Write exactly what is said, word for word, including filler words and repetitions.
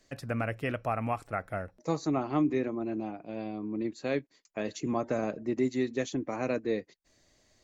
چې د مرکې لپاره وخت راکړ. تاسو نه هم ډیره مننه منیب صاحب چې ماته د دې جشن په اړه د